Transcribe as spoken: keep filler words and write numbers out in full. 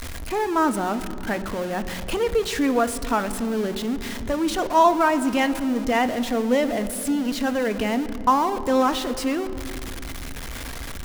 "Karamazov," cried Kolya, "can it be true what's taught us in religion, that we shall all rise again from the dead and shall live and see each other again? All? Ilyasha too?"